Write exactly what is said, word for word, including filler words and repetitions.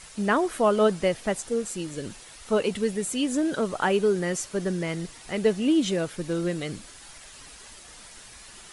Now followed their festal season, for it was the season of idleness for the men and of leisure for the women.